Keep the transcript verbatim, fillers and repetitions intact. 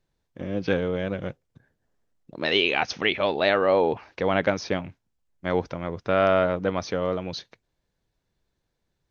Ese, bueno, bueno. No me digas, Frijolero. Qué buena canción. Me gusta, me gusta demasiado la música.